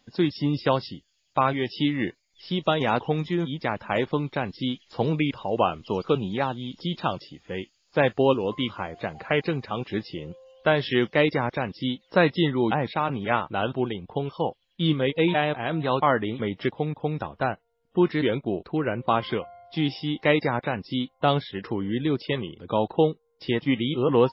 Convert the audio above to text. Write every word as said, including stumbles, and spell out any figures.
最新消息，八月七日，西班牙空军一架台风战机从立陶宛佐科尼亚伊机场起飞，在波罗的海展开正常执勤。但是该架战机在进入爱沙尼亚南部领空后，一枚 A I M 一二零美制空空导弹不知缘故突然发射。据悉，该架战机当时处于六千米的高空，且距离俄罗斯